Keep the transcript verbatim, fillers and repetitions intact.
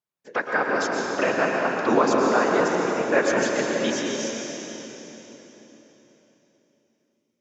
Destacables comprenen ambdues muralles i diversos edificis.